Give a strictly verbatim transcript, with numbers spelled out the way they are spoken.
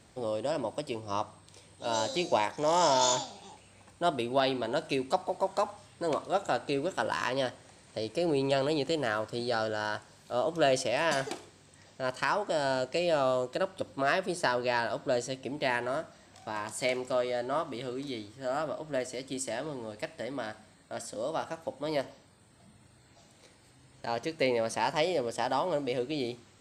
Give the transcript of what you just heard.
người đó là một cái trường hợp à, chiếc quạt nó nó bị quay mà nó kêu cốc cốc cốc cốc, nó ngọt rất là kêu rất là lạ nha. Thì cái nguyên nhân nó như thế nào thì giờ là uh, Út Lê sẽ uh, tháo cái cái, uh, cái nóc chụp máy phía sau ra, là Út Lê sẽ kiểm tra nó và xem coi uh, nó bị hư cái gì đó, và Út Lê sẽ chia sẻ với mọi người cách để mà uh, sửa và khắc phục nó nha. Rồi trước tiên là bà xã thấy, bà xã đoán nó bị hư cái gì?